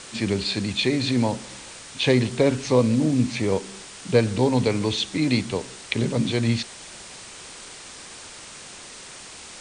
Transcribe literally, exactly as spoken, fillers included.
del sedicesimo c'è il terzo annunzio del dono dello Spirito che l'Evangelista